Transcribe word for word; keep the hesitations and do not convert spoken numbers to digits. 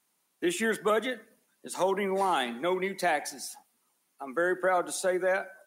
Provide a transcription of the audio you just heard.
This year's budget is holding the line, no new taxes. I'm very proud to say that.